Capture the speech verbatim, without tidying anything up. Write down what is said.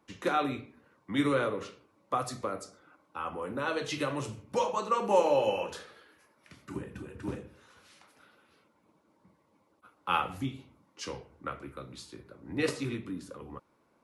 Kali, Miro Jaroš, Pacipac a môj najväčší kamoš Bobot Robot. Tu je, tu je, tu je. A vy, čo napríklad by ste tam nestihli prísť, alebo